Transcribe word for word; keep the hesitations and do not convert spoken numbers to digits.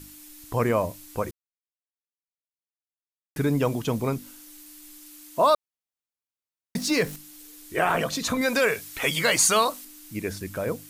버려 버리. 들은 영국 정부는 어, 집, 야 역시 청년들 패기가 있어 이랬을까요?